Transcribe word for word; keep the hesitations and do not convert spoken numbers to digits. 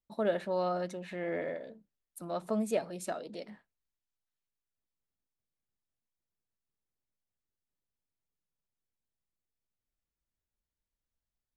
或者说就是怎么风险会小一点？